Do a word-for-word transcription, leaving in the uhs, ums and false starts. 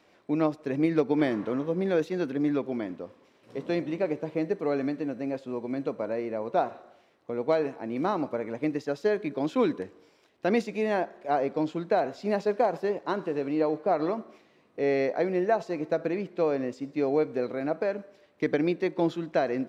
unos tres mil documentos, unos dos mil novecientos, tres mil documentos. Esto implica que esta gente probablemente no tenga su documento para ir a votar. Con lo cual, animamos para que la gente se acerque y consulte. También si quieren consultar sin acercarse, antes de venir a buscarlo, eh, hay un enlace que está previsto en el sitio web del RENAPER que permite consultar en